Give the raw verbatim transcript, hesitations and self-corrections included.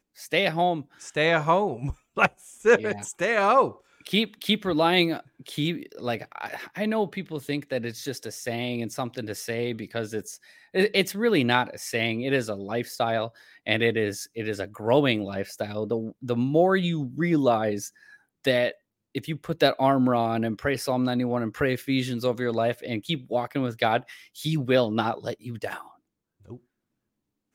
stay at home. Stay at home. Like, yeah. Stay at home. Keep keep relying. Keep like I, I know people think that it's just a saying and something to say because it's it, it's really not a saying. It is a lifestyle, and it is it is a growing lifestyle. The the more you realize that if you put that armor on and pray Psalm ninety-one and pray Ephesians over your life and keep walking with God, He will not let you down. Nope.